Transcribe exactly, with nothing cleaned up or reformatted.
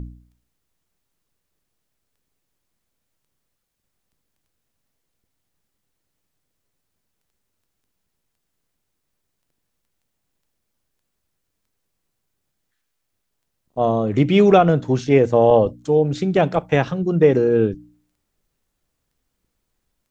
어, 리비우라는 도시에서 좀 신기한 카페 한 군데를